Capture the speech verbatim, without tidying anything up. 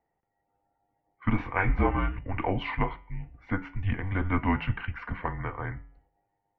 Für das Einsammeln und Ausschlachten setzten die Engländer deutsche Kriegsgefangene ein.